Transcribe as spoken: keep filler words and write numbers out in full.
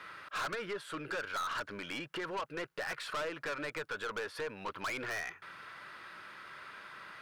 ہمیں یہ سن کر راحت ملی کہ وہ اپنے ٹیکس فائل کرنے کے تجربے سے مطمئن ہیں۔